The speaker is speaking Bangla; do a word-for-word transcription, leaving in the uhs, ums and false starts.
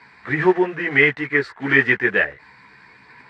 গৃহবন্দী মেয়েটিকে স্কুলে যেতে দেয়।